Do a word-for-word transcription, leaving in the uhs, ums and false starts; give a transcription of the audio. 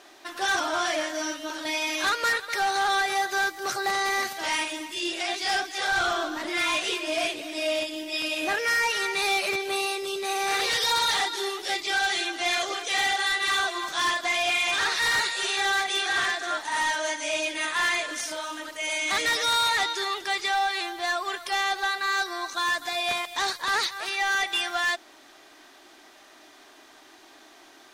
أمرك هاي ضد مخلاق فانتي أجبتو مرنا إلي إلي مرنا إلي المينين أنا أدوك جوين بوجرنا وقاضي أها إيادي غاتو آوذينا أي أصومتي أنا أدوك جوين بوركبنا وقاضي أها إيادي غاتو